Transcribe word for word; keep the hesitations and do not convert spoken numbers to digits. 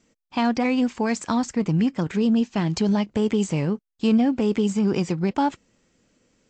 How dare you force Oscar the Miko Dreamy fan to like Baby Zoo? You know Baby Zoo is a ripoff.